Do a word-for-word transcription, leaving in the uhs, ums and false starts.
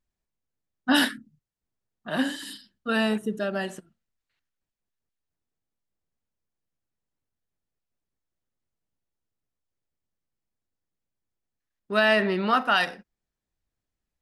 Ouais, c'est pas mal ça. Ouais, mais moi, par...